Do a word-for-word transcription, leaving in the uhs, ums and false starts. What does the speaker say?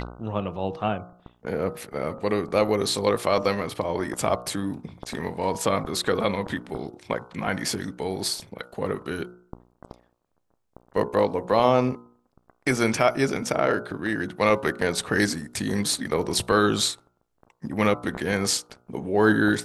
run of all time. Yeah, that would have that would have solidified them as probably a top two team of all time. Just because I know people like ninety-six Bulls like quite a bit. But bro, LeBron, his entire his entire career, he went up against crazy teams. You know, the Spurs. He went up against the Warriors.